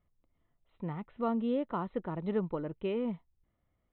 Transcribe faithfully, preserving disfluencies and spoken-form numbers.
Snacks வாங்கியே காசு கரைஞ்சிடும் போல இருக்கே.